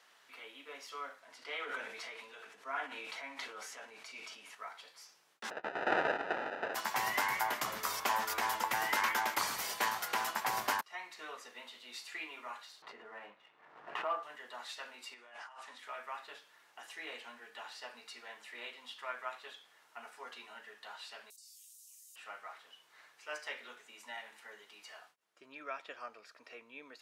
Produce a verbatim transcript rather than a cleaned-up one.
U K eBay store, and today we're going to be taking a look at the brand new Teng Tools seventy-two teeth ratchets. Teng Tools have introduced three new ratchets to the range: a twelve hundred seventy-two N half inch drive ratchet, a thirty-eight hundred seventy-two N three eighths inch drive ratchet, and a fourteen hundred seventy drive ratchet. So let's take a look at these now in further detail. The new ratchet handles contain numerous